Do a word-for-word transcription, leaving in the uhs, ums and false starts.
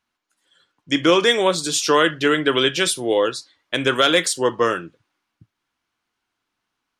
The building was destroyed during the religious wars and the relics were burned.